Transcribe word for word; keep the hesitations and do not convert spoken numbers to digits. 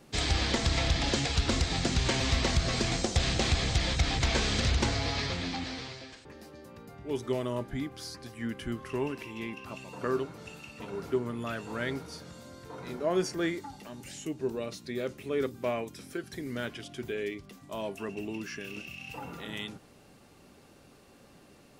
What's going on, peeps? The YouTube troll, aka Papa Turtle, and we're doing live ranked. And honestly, I'm super rusty. I played about fifteen matches today of Revolution, and